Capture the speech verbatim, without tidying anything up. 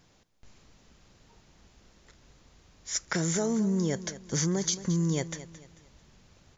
Сказал нет, значит нет.